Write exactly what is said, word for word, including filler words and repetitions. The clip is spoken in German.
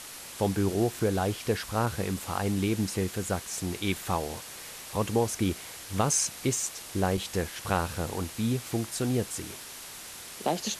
Vom Büro für leichte Sprache im Verein Lebenshilfe Sachsen e V Frau Dmowski, was ist leichte Sprache und wie funktioniert sie? Leichte